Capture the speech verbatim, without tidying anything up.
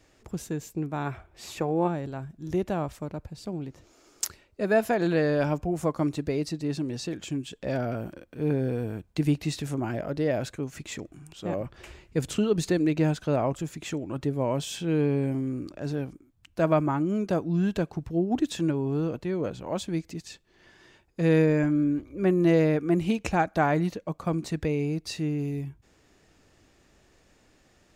processen var sjovere eller lettere for dig personligt? Jeg har i hvert fald øh, haft brug for at komme tilbage til det, som jeg selv synes er øh, det vigtigste for mig, og det er at skrive fiktion. Så ja. Jeg fortryder bestemt ikke, at jeg har skrevet autofiktion, og det var også, øh, altså, der var mange derude, der kunne bruge det til noget, og det er jo altså også vigtigt. Øh, men, øh, men helt klart dejligt at komme tilbage til,